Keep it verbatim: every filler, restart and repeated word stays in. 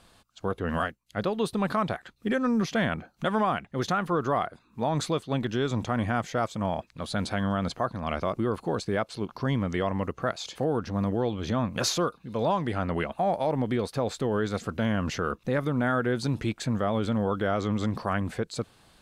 It's worth doing right. I told this to my contact. He didn't understand. Never mind. It was time for a drive. Long sliff linkages and tiny half shafts and all. No sense hanging around this parking lot, I thought. We were, of course, the absolute cream of the automotive press. Forged when the world was young. Yes, sir. We belong behind the wheel. All automobiles tell stories, that's for damn sure. They have their narratives and peaks and valleys and orgasms and crying fits at